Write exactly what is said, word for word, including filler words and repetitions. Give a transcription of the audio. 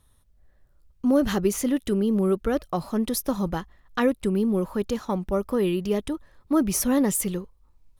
মই ভাবিছিলোঁ তুমি মোৰ ওপৰত অসন্তুষ্ট হ'বা আৰু তুমি মোৰ সৈতে সম্পৰ্ক এৰি দিয়াটো মই বিচৰা নাছিলোঁ।